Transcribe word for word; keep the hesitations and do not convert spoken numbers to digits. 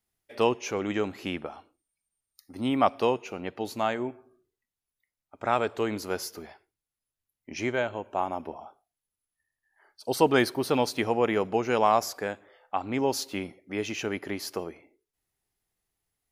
to, čo ľuďom chýba. Vníma to, čo nepoznajú a práve to im zvestuje. Živého Pána Boha. Z osobnej skúsenosti hovorí o Božej láske a milosti v Ježišovi Kristovi.